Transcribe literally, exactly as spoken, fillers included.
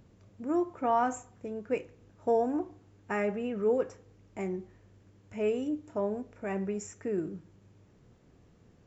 Blue Cross Thong Home, Irving Road and Pei Tong Primary School